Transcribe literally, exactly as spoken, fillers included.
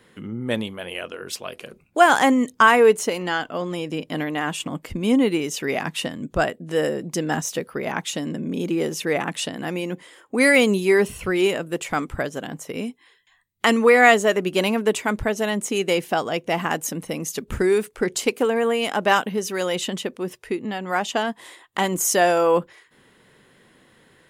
many, many others like it. Well, and I would say not only the international community's reaction, but the domestic reaction, the media's reaction. I mean, we're in year three of the Trump presidency. And whereas at the beginning of the Trump presidency, they felt like they had some things to prove, particularly about his relationship with Putin and Russia. And so